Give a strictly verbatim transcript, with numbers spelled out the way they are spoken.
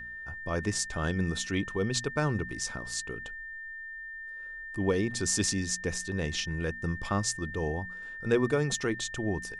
by this time in the street where Mister Bounderby's house stood. The way to Cissy's destination led them past the door, and they were going straight towards it.